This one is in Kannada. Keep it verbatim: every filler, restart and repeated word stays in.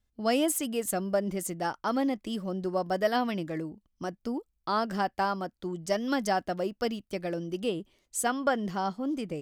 ವಯಸ್ಸಿಗೆ ಸಂಬಂಧಿಸಿದ ಅವನತಿ ಹೊಂದುವ ಬದಲಾವಣೆಗಳು ಮತ್ತು ಆಘಾತ ಮತ್ತು ಜನ್ಮಜಾತ ವೈಪರೀತ್ಯಗಳೊಂದಿಗೆ ಸಂಬಂಧ ಹೊಂದಿದೆ.